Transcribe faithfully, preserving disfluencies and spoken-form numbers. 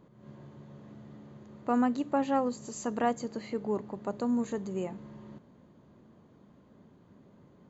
помоги пожалуйста собрать эту фигурку потом уже две